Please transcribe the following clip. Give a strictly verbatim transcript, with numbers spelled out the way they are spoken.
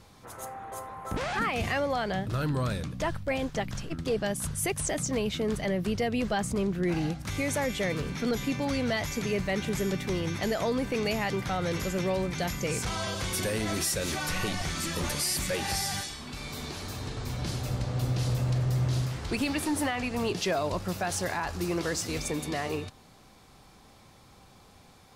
Hi, I'm Alana. And I'm Ryan. Duck brand duct tape gave us six destinations and a V W bus named Rudy. Here's our journey, from the people we met to the adventures in between, and the only thing they had in common was a roll of duct tape. Today we send tape into space. We came to Cincinnati to meet Joe, a professor at the University of Cincinnati.